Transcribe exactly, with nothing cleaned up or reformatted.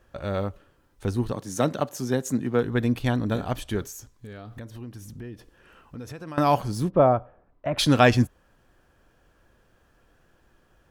äh, versucht auch den Sand abzusetzen über, über den Kern und dann abstürzt. Ja. Ganz berühmtes Bild. Und das hätte man auch super actionreich